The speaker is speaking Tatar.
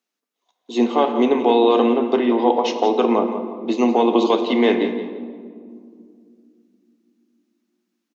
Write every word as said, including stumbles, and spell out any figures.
Зинһар, минем балаларымны бер елга ач калдырма, безнең балыбызга тимә, ди.